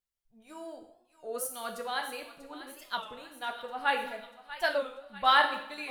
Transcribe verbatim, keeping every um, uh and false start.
You ਉਸ ਨੌਜਵਾਨ ਨੇ ਪੂਲ ਵਿੱਚ ਆਪਣੀ ਨੱਕ ਵਹਾਈ ਹੈ। ਚਲੋ ਬਾਹਰ ਨਿਕਲੀਏ।